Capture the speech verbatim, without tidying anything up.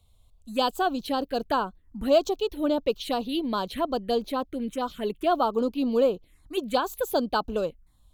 याचा विचार करता, भयचकित होण्यापेक्षाही माझ्याबद्दलच्या तुमच्या हलक्या वागणुकीमुळे मी जास्त संतापलोय.